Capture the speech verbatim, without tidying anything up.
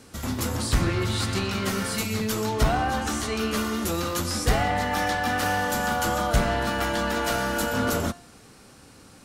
Switched into a single cell.